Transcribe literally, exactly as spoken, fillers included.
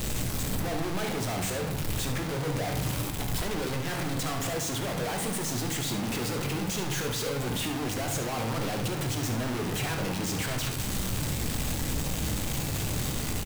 Well, what Mike was on said, some people heard that. Anyway, it happened to Tom Price as well, but I think this is interesting because, look, eighteen trips over two years, that's a lot of money. I get that he's a member of the cabinet, he's a transfer